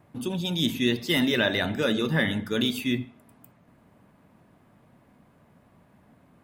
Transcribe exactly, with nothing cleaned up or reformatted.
中心地区建立了两个犹太人隔离区。